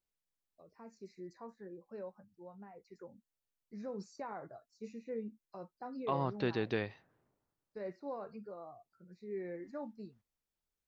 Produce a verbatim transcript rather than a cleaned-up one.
呃，它其实超市里会有很多卖这种肉馅儿的，其实是呃当地人哦，用来对对对，对做那个可能是肉饼